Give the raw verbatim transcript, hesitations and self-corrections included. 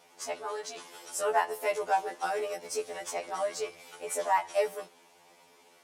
technology. It's not about the federal government owning a particular technology. It's about every